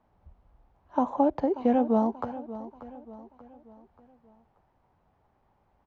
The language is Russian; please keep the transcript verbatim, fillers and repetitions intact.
охота и рыбалка